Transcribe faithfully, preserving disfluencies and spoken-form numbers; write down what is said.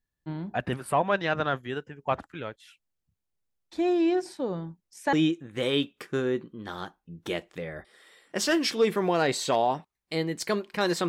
Hum. Aí teve só uma ninhada na vida, teve quatro filhotes. Que isso? They could not get there. Essentially, from what I saw, and it's come kind of some